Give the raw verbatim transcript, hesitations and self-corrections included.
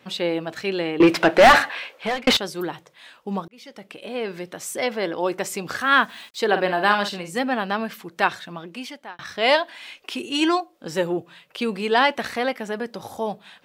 שמתחיל להתפתח, הרגש הזולת. הוא מרגיש את הכאב, את הסבל, או את השמחה של הבן אדם השני. זה בן אדם מפותח, שמרגיש את האחר כאילו זה הוא. כי הוא גילה את החלק הזה בתוכו,